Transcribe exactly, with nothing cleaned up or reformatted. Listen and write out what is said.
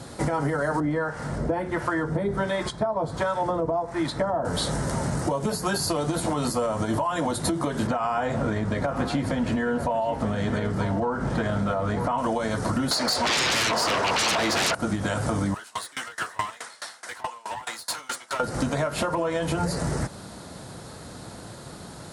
Come here every year. Thank you for your patronage. Tell us, gentlemen, about these cars. Well, this this uh, this was uh, the Vani was too good to die. They, they got the chief engineer involved, and they they, they worked, and uh, they found a way of producing something after the death of the original Studebaker Vani. They call them Vanis twos because did they have Chevrolet engines?